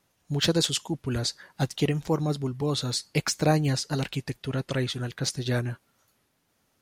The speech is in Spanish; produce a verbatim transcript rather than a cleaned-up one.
Muchas de sus cúpulas adquieren formas bulbosas extrañas a la arquitectura tradicional castellana.